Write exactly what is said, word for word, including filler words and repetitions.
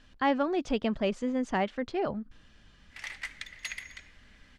I've only taken places inside for two.